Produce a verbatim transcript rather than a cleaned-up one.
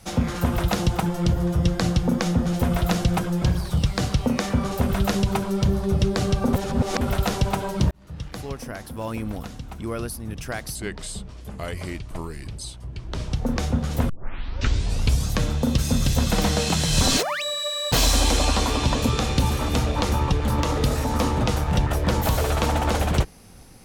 Floor Tracks Volume one. You are listening to Track six, I Hate Parades.